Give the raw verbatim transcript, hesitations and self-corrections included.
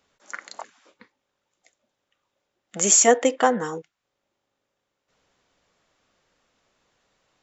десятый канал